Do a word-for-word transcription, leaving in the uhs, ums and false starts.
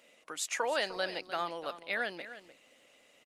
Troy and Lynn McDonald of Aaron McDonald.